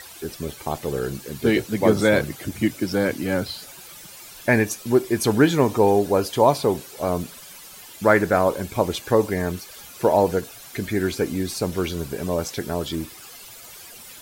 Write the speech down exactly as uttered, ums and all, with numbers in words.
its most popular. And, and the the Gazette, the Compute Gazette, yes. And its its original goal was to also um, write about and publish programs for all the computers that use some version of the M L S technology